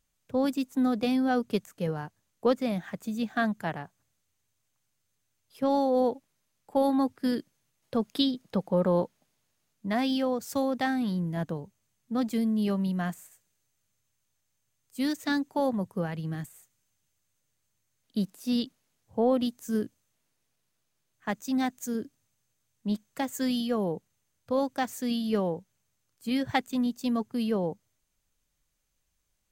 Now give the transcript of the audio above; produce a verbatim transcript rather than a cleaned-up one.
当日の電話受付はごぜんはちじはんから。表を項目、時、ところ、内容相談員などの順に読みます。じゅうさんこうもくあります。いち、法律。はちがつみっか水曜、とおか水曜、じゅうはちにち木曜。